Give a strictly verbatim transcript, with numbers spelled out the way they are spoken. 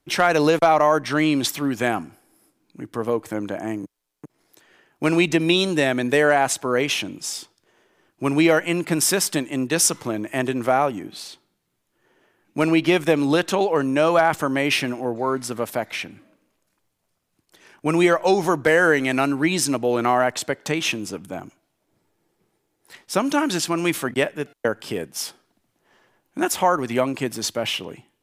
try to live out our dreams through them, we provoke them to anger. When we demean them in their aspirations, when we are inconsistent in discipline and in values, when we give them little or no affirmation or words of affection, when we are overbearing and unreasonable in our expectations of them. Sometimes it's when we forget that they're kids. And that's hard with young kids especially.